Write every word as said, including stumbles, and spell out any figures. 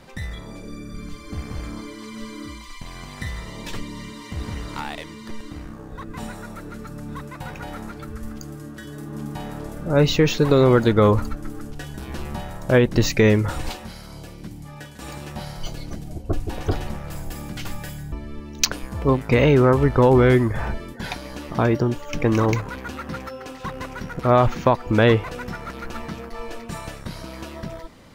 I seriously don't know where to go. I hate this game. Okay, where are we going? I don't freaking know. Ah, fuck me.